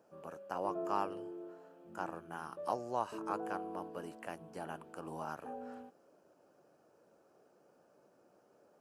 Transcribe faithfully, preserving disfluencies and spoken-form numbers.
bertawakal, karena Allah akan memberikan jalan keluar